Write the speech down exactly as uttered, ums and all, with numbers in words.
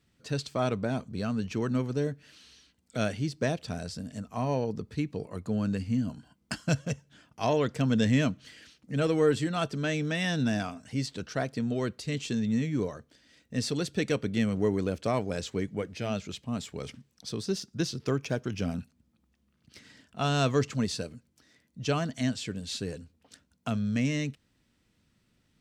testified about beyond the Jordan over there, uh, he's baptized, and, and all the people are going to him. All are coming to him. In other words, you're not the main man now. He's attracting more attention than you are. And so let's pick up again with where we left off last week, what John's response was. So this, this is the third chapter of John, uh, verse twenty-seven. John answered and said, a man